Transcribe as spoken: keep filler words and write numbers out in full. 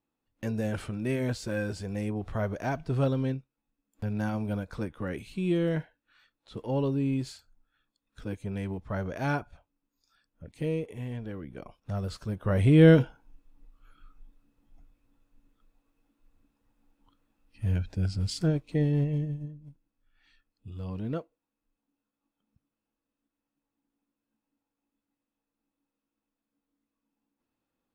And then from there it says enable private app development. And now I'm going to click right here to all of these, click enable private app. Okay, and there we go. Now let's click right here. Give this a second. Loading up.